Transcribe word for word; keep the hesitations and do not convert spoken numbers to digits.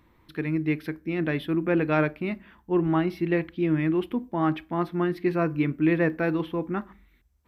करेंगे, देख सकते हैं ढाई सौ रुपये लगा रखे हैं और माइंस सिलेक्ट किए हुए हैं दोस्तों। पाँच पाँच माइंस के साथ गेम प्ले रहता है दोस्तों अपना।